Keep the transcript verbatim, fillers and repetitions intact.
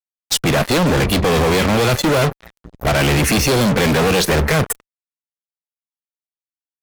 Inspiración del equipo de gobierno de la ciudad para el edificio de emprendedores del C A T.